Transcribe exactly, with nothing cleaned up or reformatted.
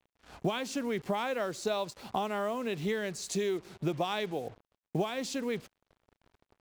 Why should we pride ourselves on our own adherence to the Bible? Why should we